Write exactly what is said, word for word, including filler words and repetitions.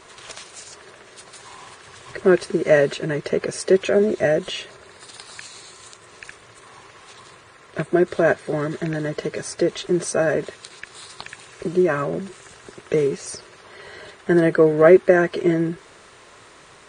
come out to the edge, and I take a stitch on the edge of my platform, and then I take a stitch inside the owl base, and then I go right back in